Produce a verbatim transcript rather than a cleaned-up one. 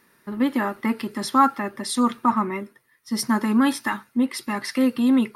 Video tekitas vaatajates suurt pahameelt, sest nad ei mõista, miks peaks keegi imiku